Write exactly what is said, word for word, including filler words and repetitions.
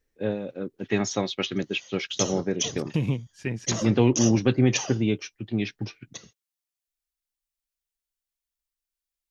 a atenção, supostamente, das pessoas que estavam a ver este filme. Sim, sim, sim, sim. Então os batimentos cardíacos que tu tinhas por,